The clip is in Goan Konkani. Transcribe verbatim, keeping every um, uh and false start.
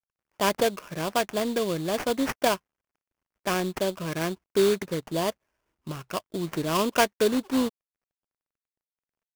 ताच्या घरा फाटल्यान दवरलासो दिसता. तांच्या घरांत पेट घेतल्यार म्हाका उजरावन काडटली ती.